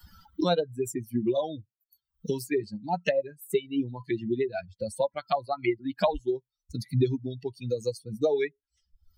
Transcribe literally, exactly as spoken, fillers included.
não era dezesseis vírgula um? Ou seja, matéria sem nenhuma credibilidade, tá? Só para causar medo, e causou, tanto que derrubou um pouquinho das ações da Oi.